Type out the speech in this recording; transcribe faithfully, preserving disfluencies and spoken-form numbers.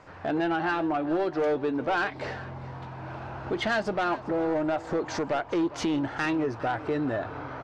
And then I have my wardrobe in the back, which has about oh, enough hooks for about eighteen hangers back in there.